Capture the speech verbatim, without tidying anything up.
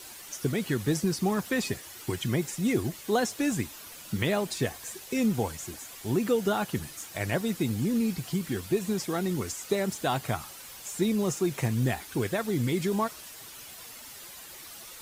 to make your business more efficient, which makes you less busy. Mail checks, invoices, legal documents, and everything you need to keep your business running with Stamps dot com. Seamlessly connect with every major market.